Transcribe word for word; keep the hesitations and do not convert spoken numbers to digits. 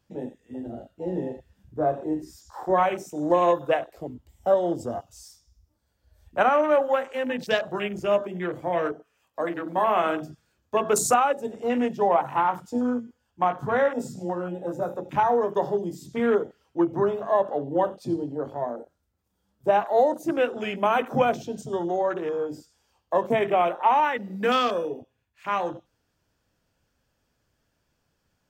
in, uh, in it that it's Christ's love that compels us. And I don't know what image that brings up in your heart or your mind, but besides an image or a have to, my prayer this morning is that the power of the Holy Spirit would bring up a want to in your heart. That ultimately my question to the Lord is, okay, God, I know how